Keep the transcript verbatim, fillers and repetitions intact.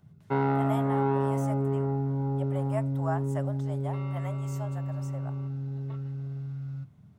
La nena volia ser actriu i aprengué a actuar, segons ella, prenent lliçons a casa seva.